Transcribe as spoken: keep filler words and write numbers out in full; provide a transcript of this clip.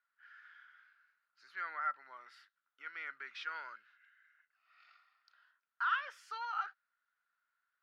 Since we know what happened was, your man Big Sean, I saw a